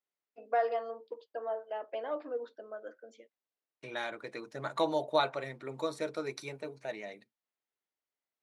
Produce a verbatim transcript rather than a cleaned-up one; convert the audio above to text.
valgan un poquito más la pena o que me gusten más las canciones. Claro, que te guste más. ¿Como cuál? Por ejemplo, un concierto, ¿de quién te gustaría ir?